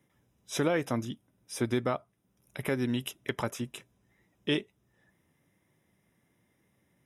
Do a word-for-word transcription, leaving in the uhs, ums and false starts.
Cela étant dit, ce débat, académique et pratique, est